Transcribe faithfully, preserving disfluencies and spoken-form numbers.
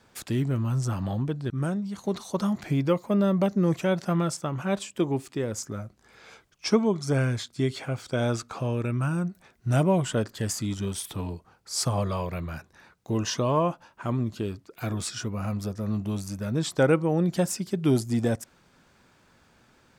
گفته به من زمان بده، من یه خود خودم پیدا کنم، بعد نوکرتم هستم، هر چی تو گفتی اصلا. چو بگذشت یک هفته از کار من، نباشد کسی جز تو سالار من. گلشاه همون که عروسیشو به هم زدن و دزدیدنش داره به اون کسی که دزدیدت